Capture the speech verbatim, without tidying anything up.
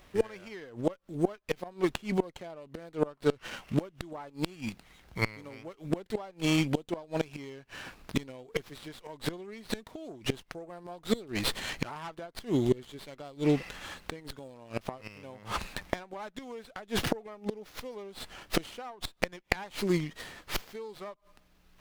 want to hear what what if I'm a keyboard cat or a band director, what do I need? Mm-hmm. You know, what what do I need? What do I want to hear? You know, if it's just auxiliaries, then cool. Just program auxiliaries. You know, I have that too. It's just I got little things going on. If I, mm-hmm. you know, and what I do is I just program little fillers for shouts, and it actually fills up